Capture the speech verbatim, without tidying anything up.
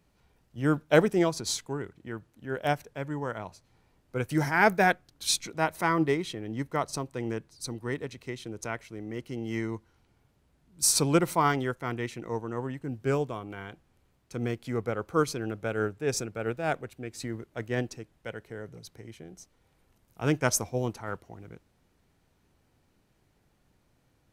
you're, everything else is screwed. You're, you're effed everywhere else. But if you have that, that foundation and you've got something that, some great education that's actually making you, solidifying your foundation over and over, you can build on that to make you a better person and a better this and a better that, which makes you, again, take better care of those patients. I think that's the whole entire point of it.